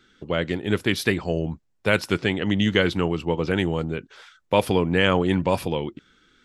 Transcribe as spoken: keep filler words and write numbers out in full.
wagon. And if they stay home, that's the thing. I mean, you guys know as well as anyone that Buffalo now in Buffalo